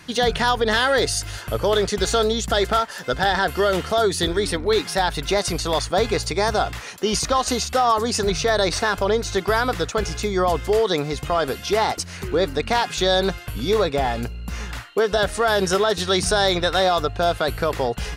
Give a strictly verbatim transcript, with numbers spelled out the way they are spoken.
D J Calvin Harris. According to the Sun newspaper, the pair have grown close in recent weeks after jetting to Las Vegas together. The Scottish star recently shared a snap on Instagram of the twenty-two-year-old boarding his private jet with the caption, "You again," with their friends allegedly saying that they are the perfect couple.